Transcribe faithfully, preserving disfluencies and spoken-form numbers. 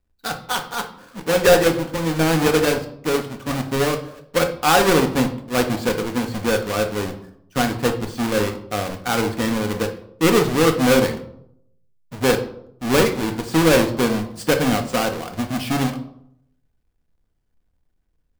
One guy goes from twenty-nine, the other guy goes from twenty-four. But I really think, like you said, that we're going to see Dereck Lively trying to take Basile um, out of his game a little bit. It is worth noting that lately Basile has been stepping outside a lot. He's been shooting